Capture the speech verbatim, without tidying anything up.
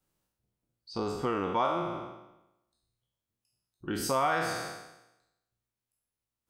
So let's put in a button, resize,